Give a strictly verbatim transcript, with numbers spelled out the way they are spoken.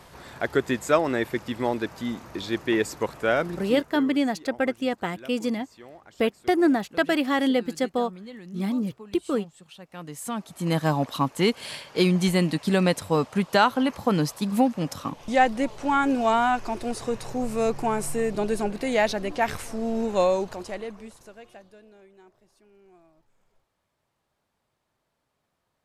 À côté de ça, on a effectivement des petits G P S portables. Courier company നഷ്ടപ്പെടുത്തിയ പാക്കേജിന് പെട്ടെന്ന് നഷ്ടപരിഹാരം ലഭിച്ചപ്പോൾ ഞാൻ ഞെട്ടിപ്പോയി. Sur chacun des cinq itinéraires empruntés et une dizaine de kilomètres plus tard, les pronostics vont bon train. Il y a des points noirs quand on se retrouve coincé dans des embouteillages à des carrefours ou quand il y a les bus, c'est vrai que ça donne une impression